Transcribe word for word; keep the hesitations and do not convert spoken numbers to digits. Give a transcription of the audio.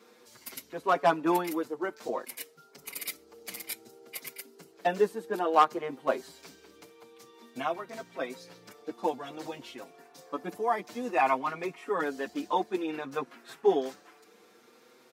just like I'm doing with the ripcord. And this is going to lock it in place. Now we're going to place the Cobra on the windshield. But before I do that, I want to make sure that the opening of the spool